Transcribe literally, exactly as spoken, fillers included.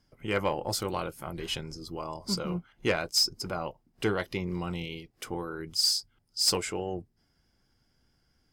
you have also a lot of foundations as well. So mm-hmm. yeah, it's it's about directing money towards social